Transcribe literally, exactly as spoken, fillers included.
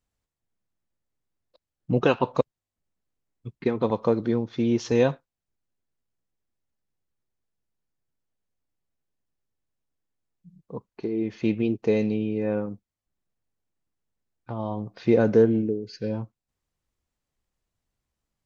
ممكن افكر. اوكي، ممكن افكر بيهم في سيا. اوكي، في مين تاني؟ آه في ادل وسيا.